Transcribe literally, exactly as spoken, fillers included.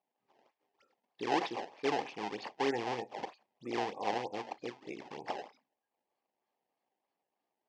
The race was finished in just thirty minutes, beating all expectations.